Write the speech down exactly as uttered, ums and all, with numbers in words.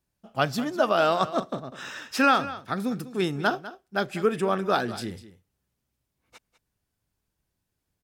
관심 있나 봐요. 신랑 방송 듣고 있나? 나 귀걸이 좋아하는 거 알지?